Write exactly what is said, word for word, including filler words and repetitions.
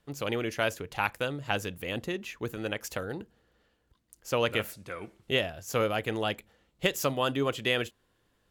And so anyone who tries to attack them has advantage within the next turn. So like That's if dope. Yeah, so if I can like hit someone, do a bunch of damage,